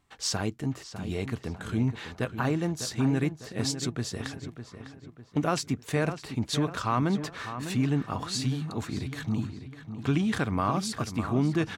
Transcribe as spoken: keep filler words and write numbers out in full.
seitend die Jäger dem Küng, der eilends hinritt, es zu besächen. Und als die Pferd hinzukamend, fielen auch sie auf ihre Knie. Gleichermaß als die Hunde